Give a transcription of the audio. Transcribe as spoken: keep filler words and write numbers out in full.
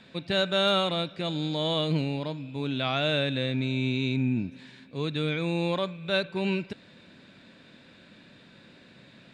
تبارك الله رب العالمين ادعوا ربكم